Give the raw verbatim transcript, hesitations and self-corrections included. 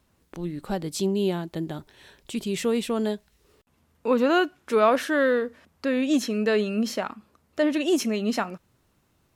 不愉快的经历啊等等，具体说一说呢？我觉得主要是对于疫情的影响，但是这个疫情的影响